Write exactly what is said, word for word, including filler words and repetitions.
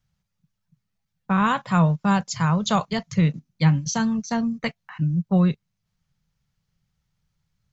把頭髮炒作一團，人生真的很灰